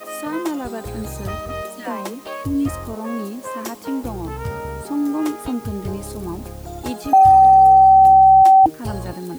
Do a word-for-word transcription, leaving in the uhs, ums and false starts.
सामालाबाद ओनसोल जाय पुलिस खरंनि साहाथिं दङ। संगम समखोन्दोनि समाव इथिं खालामजादोंमोन।